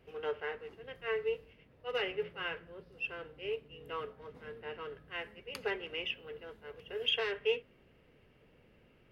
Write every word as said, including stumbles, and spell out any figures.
مناسبت چون قلبی ما برای فردا دوشنبه گیلان، مازندران، اردبیل و نیمه شمالی آذربایجان شرقی